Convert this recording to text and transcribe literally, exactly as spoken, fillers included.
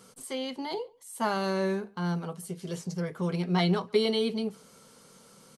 this evening. So, um, and obviously if you listen to the recording, it may not be an evening